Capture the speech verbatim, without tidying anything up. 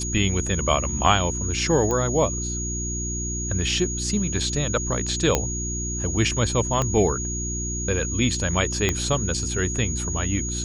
being within about a mile from the shore where I was, and the ship seeming to stand upright still, I wished myself on board, that at least I might save some necessary things for my use.